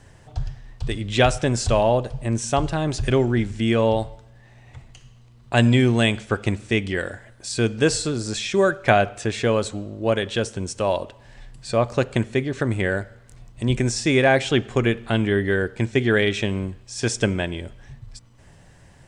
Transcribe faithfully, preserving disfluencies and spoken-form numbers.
that you just installed, and sometimes it'll reveal a new link for configure. So this is a shortcut to show us what it just installed. So I'll click configure from here, and you can see it actually put it under your configuration system menu.